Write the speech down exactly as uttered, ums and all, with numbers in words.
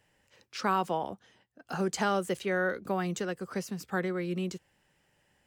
travel, hotels if you're going to like a Christmas party where you need to